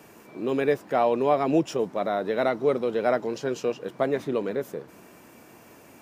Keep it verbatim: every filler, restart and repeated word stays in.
no merezca o no haga mucho para llegar a acuerdos, llegar a consensos, España sí lo merece.